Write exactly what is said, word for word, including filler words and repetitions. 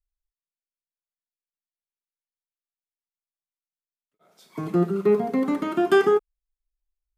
Flat.